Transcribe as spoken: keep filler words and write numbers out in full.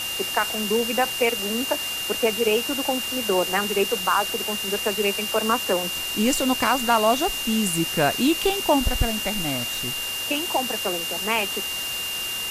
Se ficar com dúvida, pergunta, porque é direito do consumidor, né? Um direito básico do consumidor, que é o direito à informação. Isso no caso da loja física. E quem compra pela internet? Quem compra pela internet